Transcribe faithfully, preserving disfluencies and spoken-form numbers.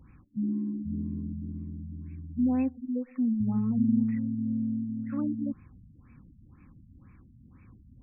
Make this one sweet.